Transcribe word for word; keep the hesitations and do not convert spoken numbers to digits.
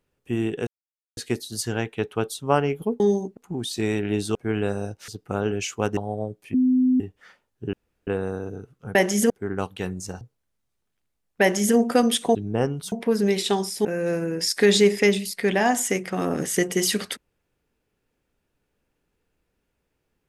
Puis est-ce que tu dirais que toi tu vas les groupes ou c'est les autres, le, je sais pas, le choix des noms, puis le, le- un Bah disons, peu l'organisation bah disons comme je humaine? compose mes chansons, euh, ce que j'ai fait jusque-là, c'est que c'était surtout